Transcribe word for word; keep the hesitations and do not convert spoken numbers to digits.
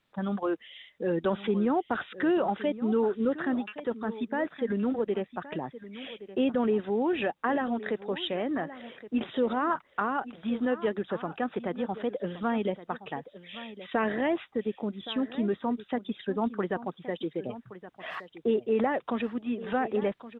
un nombre euh, d'enseignants parce que en fait nos, notre indicateur principal c'est le nombre d'élèves par classe. Et dans les Vosges, à la rentrée prochaine, il sera à dix-neuf virgule soixante-quinze, c'est-à-dire en fait vingt élèves par classe. Ça reste des conditions qui me semblent satisfaisantes pour les apprentissages des élèves. Et, et là, quand je vous dis vingt élèves